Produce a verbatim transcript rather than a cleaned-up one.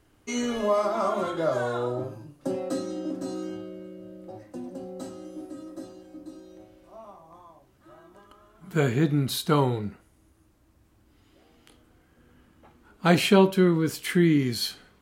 You wanna go. The Hidden Stone. I shelter with trees